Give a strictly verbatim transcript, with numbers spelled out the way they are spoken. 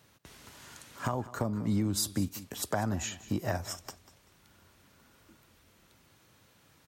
"How come you speak Spanish?" he asked.